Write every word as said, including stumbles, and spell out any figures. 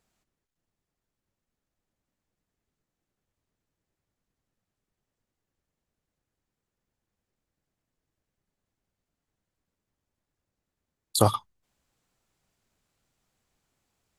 صح.